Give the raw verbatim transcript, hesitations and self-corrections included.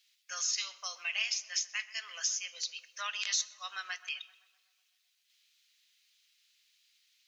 Del seu palmarès destaquen les seves victòries com amateur.